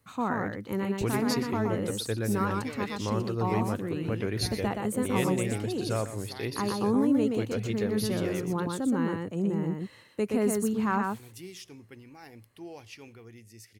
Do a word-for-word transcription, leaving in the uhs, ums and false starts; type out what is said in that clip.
hard, and I try my hardest not to have to do all three, but that isn't always the case. I only make it to Trader Joe's once a month, amen, because we have...